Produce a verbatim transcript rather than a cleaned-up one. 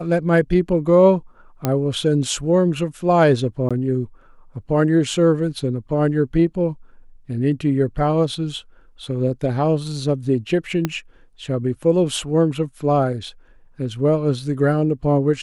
let my people go, I will send swarms of flies upon you, upon your servants and upon your people, and into your palaces, so that the houses of the Egyptians shall be full of swarms of flies, as well as the ground upon which